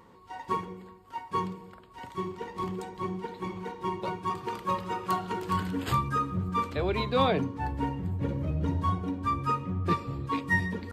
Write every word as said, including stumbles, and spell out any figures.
Hey, what are you doing?